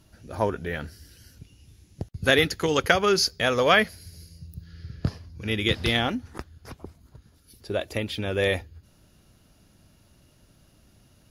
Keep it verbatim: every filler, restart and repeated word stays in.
hold it down. That intercooler cover's out of the way. We need to get down to that tensioner there.